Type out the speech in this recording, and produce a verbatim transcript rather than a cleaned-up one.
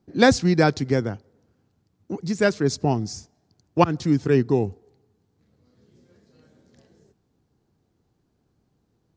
Let's read that together. Jesus responds. One, two, three, go.